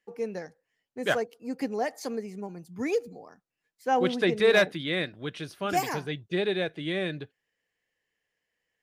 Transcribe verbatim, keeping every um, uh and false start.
in there. And it's yeah. like you can let some of these moments breathe more. So which they did at the end, which is funny yeah. because they did it at the end